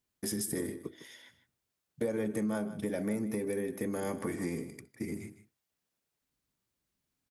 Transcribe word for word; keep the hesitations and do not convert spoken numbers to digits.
es este, ver el tema de la mente, ver el tema pues de, de,